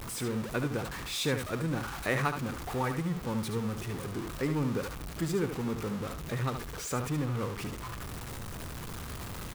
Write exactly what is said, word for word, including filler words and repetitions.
Restaurant ꯑꯗꯨꯗ chef ꯑꯗꯨꯅ ꯑꯩꯍꯥꯛꯅ ꯈ꯭ꯋꯥꯏꯗꯒꯤ ꯄꯥꯝꯖꯕ ꯃꯊꯦꯜ ꯑꯗꯨ ꯑꯩꯉꯣꯟꯗ ꯄꯤꯖꯔꯛꯄ ꯃꯇꯝꯗ ꯑꯩꯍꯥꯛ ꯁꯥꯊꯤꯅ ꯍꯔꯥꯎꯈꯤ꯫